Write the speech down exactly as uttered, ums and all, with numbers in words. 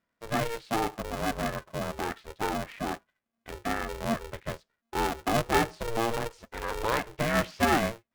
Because uh, I've had some moments, and I might dare say,